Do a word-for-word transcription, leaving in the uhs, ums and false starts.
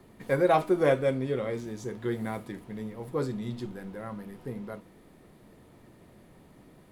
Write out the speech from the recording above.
And then after that, then, you know, as I said, going native, meaning, of course, in Egypt, then there are many things, but